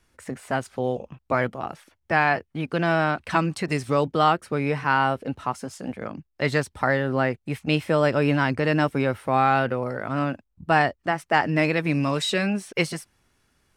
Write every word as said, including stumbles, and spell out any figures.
successful party boss, that you're gonna come to these roadblocks where you have imposter syndrome. It's just part of like, you may feel like, oh, you're not good enough or you're a fraud or, I don't, but that's that negative emotions. It's just